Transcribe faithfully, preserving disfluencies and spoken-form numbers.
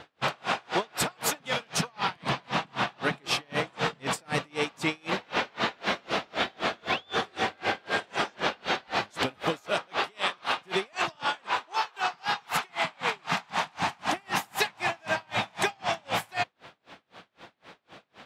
Will Thompson give it a try? Ricochet inside the eighteen. Spinoza again to the end line. Wondolowski! His second of the night. Goal!